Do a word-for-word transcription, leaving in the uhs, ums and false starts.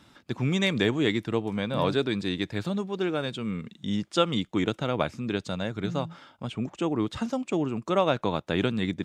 근데 국민의힘 내부 얘기 들어보면은 네. 어제도 이제 이게 대선 후보들 간에 좀 이점이 있고 이렇다라고 말씀드렸잖아요. 그래서 음. 아마 전국적으로 찬성 쪽으로 좀 끌어갈 것 같다 이런 얘기들이